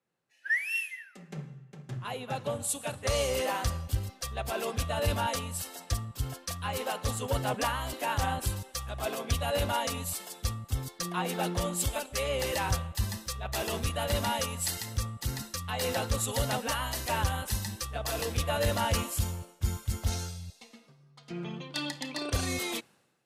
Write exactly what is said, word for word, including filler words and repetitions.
Ahí va con su cartera, la palomita de maíz. Ahí va con sus botas blancas, la palomita de maíz. Ahí va con su cartera, la palomita de maíz. Ahí va con sus botas blancas, la palomita de maíz.